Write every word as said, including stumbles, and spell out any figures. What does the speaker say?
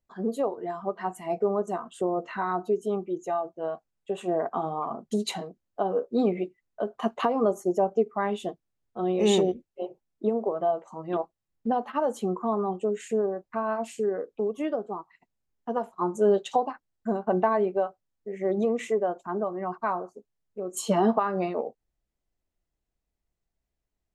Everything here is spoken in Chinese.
很久，然后他才跟我讲说他最近比较的就是呃低沉，呃抑郁，呃他他用的词叫 depression， 嗯、呃，也是英国的朋友。嗯、那他的情况呢，就是他是独居的状态，他的房子超大，很很大一个，就是英式的传统那种 house， 有前花园有